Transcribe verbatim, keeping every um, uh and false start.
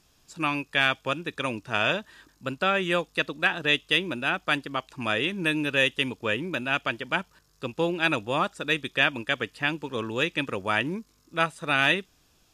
สนองกาปนติกรงเถอบรรทายกจะตุกดะเรจิงบรรดาปัญจบับถมัยหนึ่งเรจิงหมกเวงบรรดาปัญจบับกำปงอนุวัตสได้ปิกาบังกาไปช่างพวกเราลุ้ยกันประวันดาสไล